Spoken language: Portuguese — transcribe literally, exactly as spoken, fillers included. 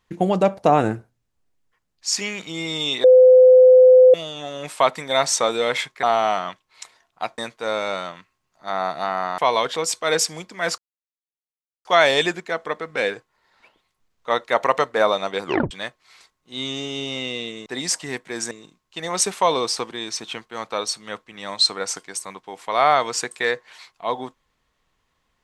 como adaptar, né? Sim, e um, um fato engraçado, eu acho que a, a tenta a, a Fallout ela se parece muito mais com a Ellie do que a própria Bella. Com a, que a própria Bella, na verdade, né? E a atriz que representa, que nem você falou sobre, você tinha me perguntado sobre minha opinião sobre essa questão do povo falar, ah, você quer algo